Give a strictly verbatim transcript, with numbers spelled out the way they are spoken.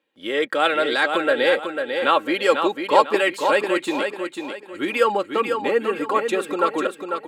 ఏ కారణం లేకుండానే నా వీడియోకు కాపీరైట్ స్ట్రైక్ వచ్చింది. వీడియో మొత్తం నేను రికార్డ్ చేసుకున్నా కూడా